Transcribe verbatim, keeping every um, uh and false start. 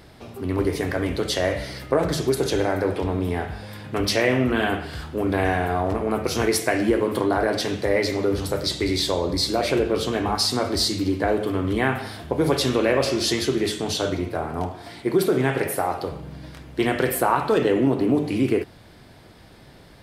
minimo di affiancamento c'è, però anche su questo c'è grande autonomia. Non c'è un, un, una persona che sta lì a controllare al centesimo dove sono stati spesi i soldi, si lascia alle persone massima flessibilità e autonomia, proprio facendo leva sul senso di responsabilità, no? E questo viene apprezzato, viene apprezzato ed è uno dei motivi che